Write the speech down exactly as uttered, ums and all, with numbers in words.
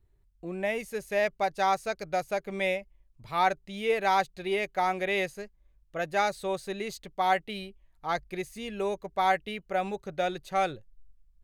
उन्नैस सए पचासक दशकमे भारतीय राष्ट्रीय कांग्रेस, प्रजा सोशलिस्ट पार्टी आ कृषि लोक पार्टी प्रमुख दल छल।